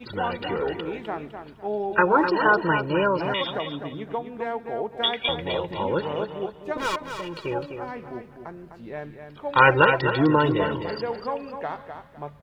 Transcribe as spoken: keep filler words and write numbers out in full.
manicure. I want to have my nails nail polish. Thank you. I'd like to do my nails.